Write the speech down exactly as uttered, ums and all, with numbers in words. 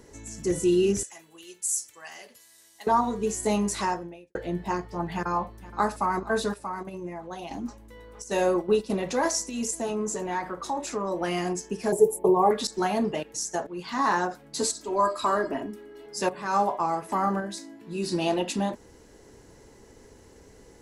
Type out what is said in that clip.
disease and weeds spread. And all of these things have a major impact on how our farmers are farming their land. So we can address these things in agricultural lands because it's the largest land base that we have to store carbon. So how our farmers use management